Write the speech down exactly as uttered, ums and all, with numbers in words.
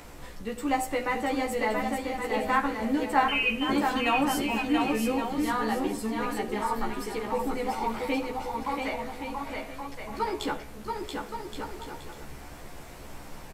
de tout l'aspect matériel de la vie, elle parle notamment des finances, des finances, nos biens, la maison, et cetera. Enfin, tout ce qui est profondément ancré en terre. Donc, donc, donc,